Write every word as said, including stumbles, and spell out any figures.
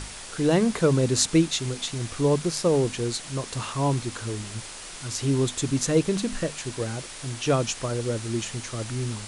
Krylenko made a speech in which he implored the soldiers not to harm Dukhonin, as he was to be taken to Petrograd and judged by the revolutionary tribunal.